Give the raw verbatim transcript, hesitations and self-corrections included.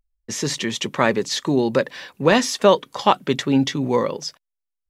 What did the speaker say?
his sisters to private school, but Wes felt caught between two worlds.